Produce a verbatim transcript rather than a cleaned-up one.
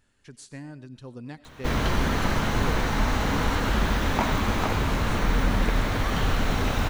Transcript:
should stand until the next day.